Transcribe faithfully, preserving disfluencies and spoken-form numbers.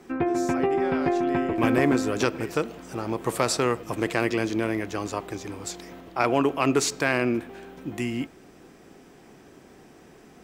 This idea actually, my name is Rajat Mittal and I'm a professor of mechanical engineering at Johns Hopkins University. I want to understand the